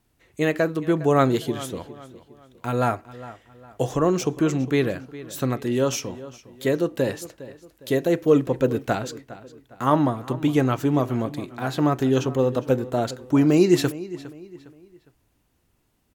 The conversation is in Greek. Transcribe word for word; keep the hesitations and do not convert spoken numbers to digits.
είναι κάτι το οποίο μπορώ να διαχειριστώ. Αλλά ο χρόνος ο οποίος μου πήρε στο να τελειώσω και το τεστ και τα υπόλοιπα πέντε task, άμα το πήγαινα βήμα-βήμα ότι άσε με να τελειώσω πρώτα τα πέντε task που είμαι ήδη σε